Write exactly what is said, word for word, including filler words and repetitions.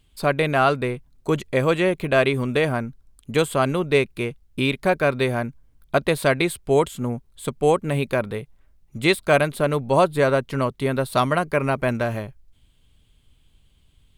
ਸਾਡੇ ਨਾਲ ਦੇ ਕੁਝ ਇਹੋ ਜਿਹੇ ਖਿਡਾਰੀ ਹੁੰਦੇ ਹਨ ਜੋ ਸਾਨੂੰ ਦੇਖ ਕੇ ਈਰਖਾ ਕਰਦੇ ਹਨ ਅਤੇ ਸਾਡੀ ਸਪੋਰਟਸ ਨੂੰ ਸਪੋਰਟ ਨਹੀਂ ਕਰਦੇ, ਜਿਸ ਕਾਰਨ ਸਾਨੂੰ ਬਹੁਤ ਜ਼ਿਆਦਾ ਚੁਣੌਤੀਆਂ ਦਾ ਸਾਹਮਣਾ ਕਰਨਾ ਪੈਂਦਾ ਹੈ।